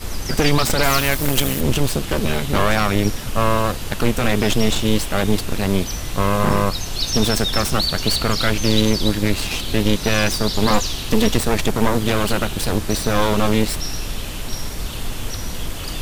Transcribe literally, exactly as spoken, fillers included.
kterýma se reálně jako můžeme můžem setkat nějak. No, já vím. Uh, takový to nejběžnější stavební spoření. Uh, s tím se setkal snad taky skoro každý, už když ty dítě jsou pomalu, ty děti jsou ještě pomalu v děloze, tak už se upisujou nový